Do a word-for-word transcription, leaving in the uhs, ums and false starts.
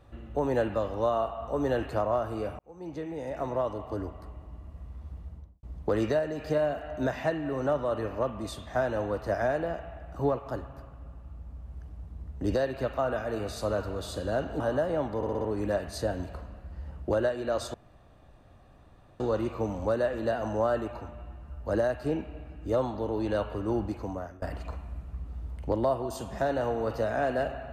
ومن البغضاء ومن الكراهية ومن جميع أمراض القلوب. ولذلك محل نظر الرب سبحانه وتعالى هو القلب. لذلك قال عليه الصلاة والسلام: لا ينظر إلى أجسامكم ولا إلى صوركم ولا إلى أموالكم ولكن ينظر إلى قلوبكم وأعمالكم. والله سبحانه وتعالى